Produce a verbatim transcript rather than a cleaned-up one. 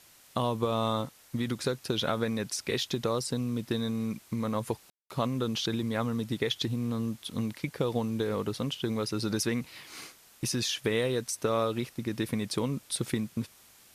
Aber wie du gesagt hast, auch wenn jetzt Gäste da sind, mit denen man einfach kann, dann stelle ich mich auch mal mit den Gästen hin und, und kicke eine Runde oder sonst irgendwas. Also deswegen ist es schwer, jetzt da eine richtige Definition zu finden